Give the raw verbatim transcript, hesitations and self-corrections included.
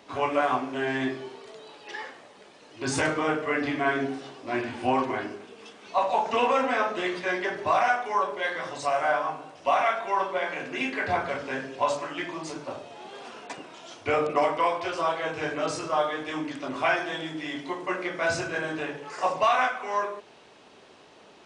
खोला हमने दिसंबर उनतीस चौरानवे में। अब अक्टूबर में हम देखते हैं कि बारह करोड़ रुपए का खुसारा है। हम बारह करोड़ रुपए का नहीं इकट्ठा करते, हॉस्पिटल नहीं खुल सकता। डॉक्टर्स आ गए थे, नर्सेज आ गए थे, उनकी तनख्वाहें देनी थी, इक्विपमेंट के पैसे देने थे। अब बारह करोड़